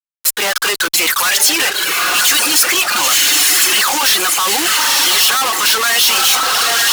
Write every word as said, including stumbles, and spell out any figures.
Приоткрытую дверь квартиры и чуть не вскрикнула. В прихожей на полу лежала пожилая женщина.